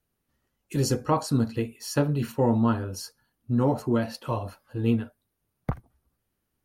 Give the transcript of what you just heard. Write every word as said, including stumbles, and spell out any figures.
It is approximately seventy-four miles northwest of Helena.